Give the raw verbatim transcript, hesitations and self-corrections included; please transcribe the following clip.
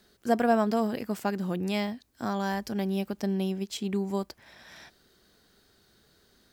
Zaprvé mám toho jako fakt hodně, ale to není jako ten největší důvod.